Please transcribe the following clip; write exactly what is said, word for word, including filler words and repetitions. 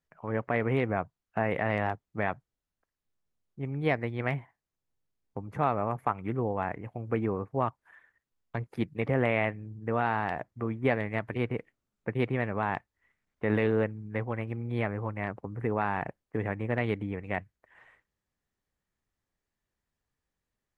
ผมอยากไปประเทศแบบอะไรอะไรนะแบบเงียบๆอะไรอย่างนี้ไหมผมชอบแบบว่าฝั่งยุโรปอะยังคงไปอยู่พวกอังกฤษเนเธอร์แลนด์หรือว่าเบลเยียมอะไรเนี้ยประเทศที่ประเทศที่มันแบบว่าเจริญในพวกนี้เงียบๆในพวกเนี้ยผมรู้สึกว่าอยู่แถวนี้ก็น่าจะดีเหมือนกัน